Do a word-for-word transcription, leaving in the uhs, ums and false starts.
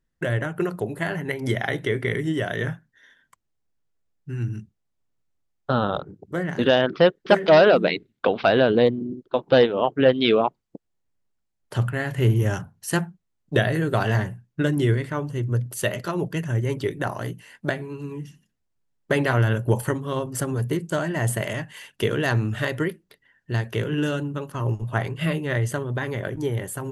Đề đó nó cũng khá là nan giải, kiểu kiểu như vậy á. Ừ. Ờ, Với thực lại ra thế sắp với tới là bạn cũng phải là lên công ty mà không lên nhiều không? thật ra thì à, sắp để gọi là lên nhiều hay không thì mình sẽ có một cái thời gian chuyển đổi. Ban ban đầu là work from home, xong rồi tiếp tới là sẽ kiểu làm hybrid, là kiểu lên văn phòng khoảng hai ngày xong rồi ba ngày ở nhà, xong